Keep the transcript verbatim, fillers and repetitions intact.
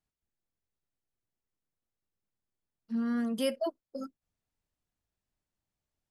हम्म, ये तो